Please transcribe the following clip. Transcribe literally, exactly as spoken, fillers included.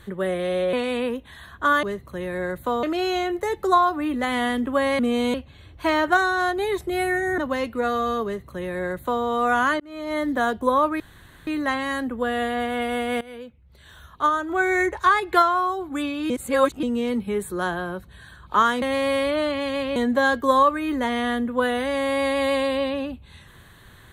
way. I'm with clear folk. I'm in the glory land way. Me. Heaven is near, the way groweth clear, for I'm in the glory land way. Onward I go, rejoicing in his love. I'm in the glory land way.